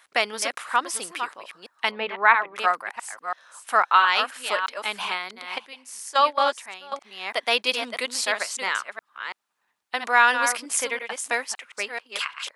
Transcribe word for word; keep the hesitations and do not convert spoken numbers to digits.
Ben was a promising pupil and made rapid progress, for eye, foot, and hand had been so well trained that they did him good service now, and Brown was considered a first-rate catcher.